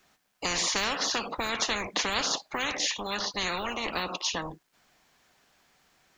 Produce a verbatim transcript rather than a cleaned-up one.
A self-supporting truss bridge was the only option.